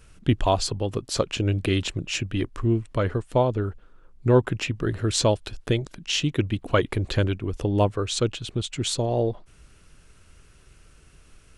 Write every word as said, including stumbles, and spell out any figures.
be possible that such an engagement should be approved by her father, nor could she bring herself to think that she could be quite contented with a lover such as Mister Saul.